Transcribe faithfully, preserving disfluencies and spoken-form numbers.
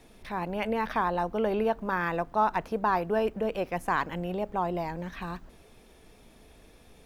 ค่ะเนี่ยเนี่ยค่ะเราก็เลยเรียกมาแล้วก็อธิบายด้วยด้วยเอกสารอันนี้เรียบร้อยแล้วนะคะ